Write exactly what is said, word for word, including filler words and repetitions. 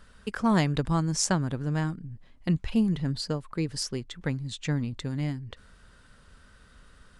He climbed upon the summit of the mountain, and pained himself grievously to bring his journey to an end.